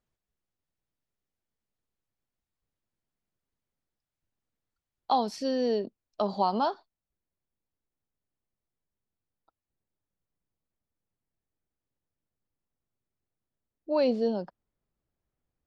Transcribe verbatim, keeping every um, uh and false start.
哦，是耳环吗？位置很